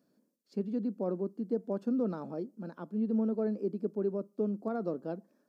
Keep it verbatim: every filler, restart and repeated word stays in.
সেটি যদি পরবর্তীতে পছন্দ না হয়, মানে আপনি যদি মনে করেন এটিকে পরিবর্তন করা দরকার,